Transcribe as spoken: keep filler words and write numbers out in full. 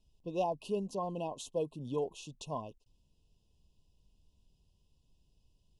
but thou kent I'm an outspoken Yorkshire type.